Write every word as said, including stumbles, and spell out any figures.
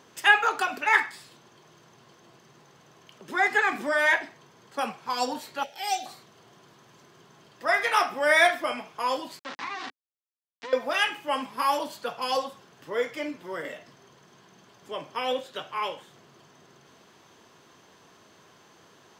Temple complex. Breaking of bread from house to house. Breaking of bread from house to house. They went from house to house breaking bread. From house to house.